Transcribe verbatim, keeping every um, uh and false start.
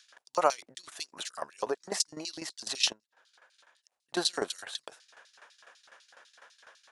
But I do think, Mister Armadale, that Miss Neely's position deserves our sympathy.